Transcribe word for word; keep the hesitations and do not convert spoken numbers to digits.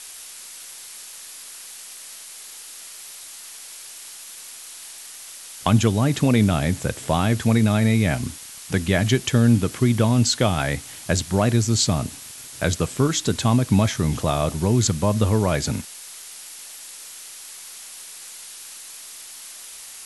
On July twenty-ninth at five twenty-nine a m, the gadget turned the pre-dawn sky as bright as the sun, as the first atomic mushroom cloud rose above the horizon.